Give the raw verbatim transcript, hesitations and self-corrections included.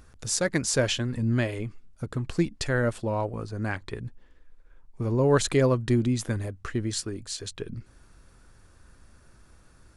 The second session in May, a complete tariff law was enacted, with a lower scale of duties than had previously existed.